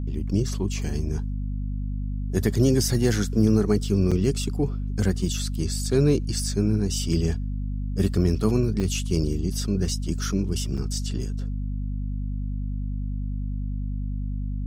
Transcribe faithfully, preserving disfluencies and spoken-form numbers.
людьми случайно. Эта книга содержит ненормативную лексику, эротические сцены и сцены насилия. Рекомендована для чтения лицам, достигшим восемнадцати лет.